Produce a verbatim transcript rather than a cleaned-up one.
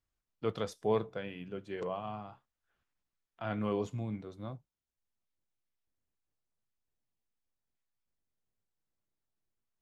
lo transporta y lo lleva a, a nuevos mundos, ¿no?